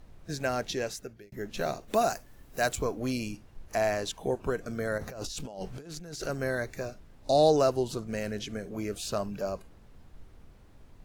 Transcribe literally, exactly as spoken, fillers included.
is not just the bigger job. But that's what we, as corporate America, small business America, all levels of management, we have summed up.